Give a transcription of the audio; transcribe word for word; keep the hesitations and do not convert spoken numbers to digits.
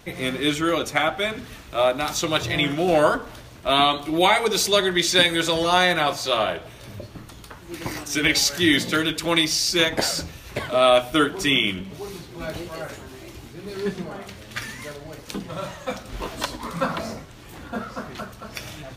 In Israel, it's happened. Uh, not so much anymore. Um, why would the sluggard be saying there's a lion outside? It's an excuse. Turn to twenty-six, uh, thirteen.